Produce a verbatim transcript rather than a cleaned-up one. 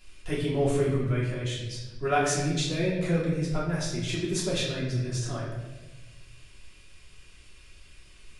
Taking more frequent vacations, relaxing each day and curbing his pugnacity should be the special aims of this type.